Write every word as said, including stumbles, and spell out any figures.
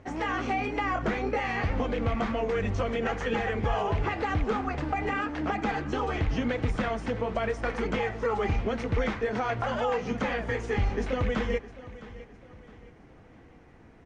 Stop hating now, bring that. Put me, my mama ready, told me not to let him go. I got through it, but now I gotta do it. You make it sound simple, but it's start to get through it. Once you break their heart, uh-oh, you can't fix it. It's not really it.